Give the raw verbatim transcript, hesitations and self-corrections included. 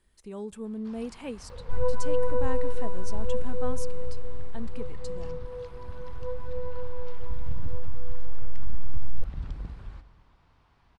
The old woman made haste to take the bag of feathers out of her basket and give it to them.